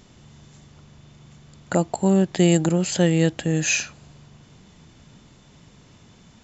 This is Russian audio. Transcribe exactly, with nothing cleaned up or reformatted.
какую ты игру советуешь